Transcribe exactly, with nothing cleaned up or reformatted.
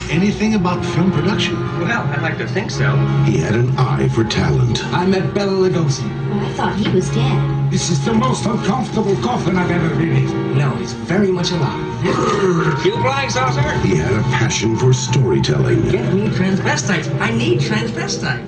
Anything about film production? Well, I'd like to think so. He had an eye for talent. I met Bela Lugosi. Well, I thought he was dead. This is the most uncomfortable coffin I've ever been in. No, he's very much alive. You flying saucer? He had a passion for storytelling. Get me transvestites. I need transvestites.